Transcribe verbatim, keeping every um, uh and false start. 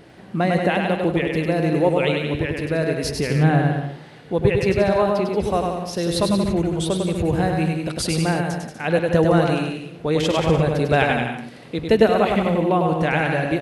ما يتعلق باعتبار الوضع وباعتبار الاستعمال وباعتبارات أخرى سيصنف المصنف هذه التقسيمات على التوالي ويشرحها تباعا. ابتدأ رحمه الله تعالى